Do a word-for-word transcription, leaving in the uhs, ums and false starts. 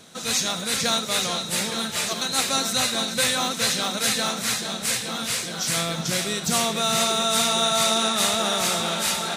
شهر کربلا آقا نفس زدن به یاد شهر کربلا شب که بیتابد